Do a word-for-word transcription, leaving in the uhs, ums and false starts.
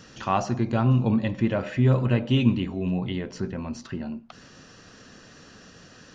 Straße gegangen, um entweder für oder gegen die Homo-Ehe zu demonstrieren.